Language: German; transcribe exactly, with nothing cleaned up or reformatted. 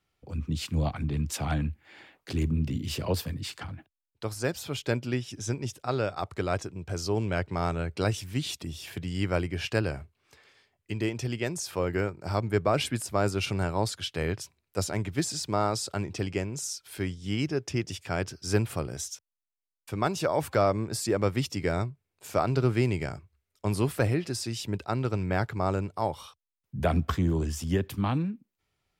und nicht nur an den Zahlen kleben, die ich auswendig kann. Doch selbstverständlich sind nicht alle abgeleiteten Personenmerkmale gleich wichtig für die jeweilige Stelle. In der Intelligenzfolge haben wir beispielsweise schon herausgestellt, dass ein gewisses Maß an Intelligenz für jede Tätigkeit sinnvoll ist. Für manche Aufgaben ist sie aber wichtiger, für andere weniger. Und so verhält es sich mit anderen Merkmalen auch. Dann priorisiert man